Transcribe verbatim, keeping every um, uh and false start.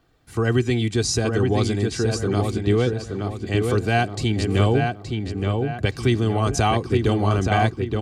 For everything you just said, there wasn't interest enough to do it, and for that, teams know that Cleveland wants out. They don't want him back. They don't.